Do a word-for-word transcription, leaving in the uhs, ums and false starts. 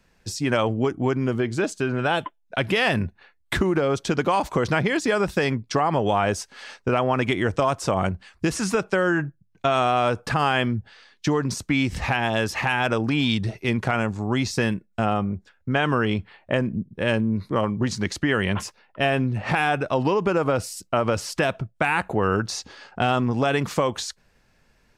you know, w- wouldn't have existed. And that, again, kudos to the golf course. Now, here's the other thing, drama-wise, that I want to get your thoughts on. This is the third uh, time Jordan Spieth has had a lead in kind of recent um, memory and and well, recent experience, and had a little bit of a of a step backwards, um, letting folks